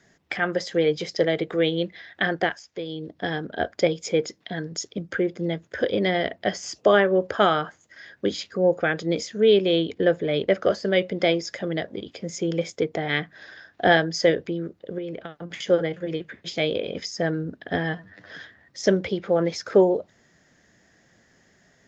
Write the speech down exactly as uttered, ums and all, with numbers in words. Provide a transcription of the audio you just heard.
canvas, really just a load of green, and that's been um, updated and improved, and they've put in a, a spiral path which you can walk around, and it's really lovely. They've got some open days coming up that you can see listed there, um, so it'd be really, I'm sure they'd really appreciate it if some uh, some people on this call